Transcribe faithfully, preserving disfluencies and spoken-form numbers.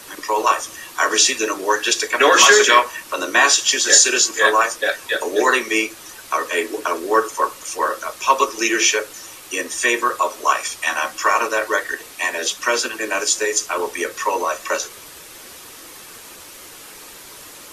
I'm pro-life. I received an award just a couple Nor of months ago you. from the Massachusetts yeah. Citizen yeah. for Life, yeah. Yeah. awarding yeah. me a, a, an award for, for a public leadership in favor of life. And I'm proud of that record. And as President of the United States, I will be a pro-life president.